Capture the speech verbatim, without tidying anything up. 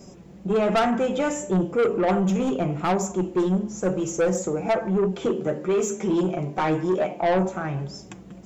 The advantages include laundry and housekeeping services to help you keep the place clean and tidy at all times.